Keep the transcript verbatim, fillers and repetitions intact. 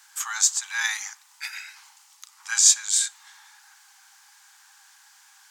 for us today. This is